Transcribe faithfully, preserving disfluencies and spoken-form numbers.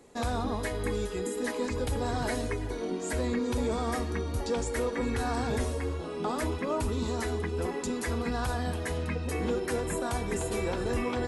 Now we can still catch the flight, stay in New York just overnight. I'm for real, don't think I'm a liar. Look outside, you see a lemon.